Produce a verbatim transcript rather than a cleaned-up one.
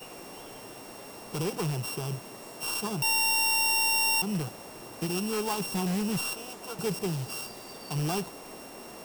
But Abraham said, Son, remember that in your lifetime you received your good things, and like